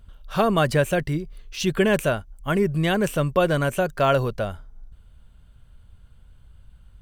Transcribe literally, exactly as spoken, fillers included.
हा माझ्यासाठी शिकण्याचा आणि ज्ञान संपादनाचा काळ होता.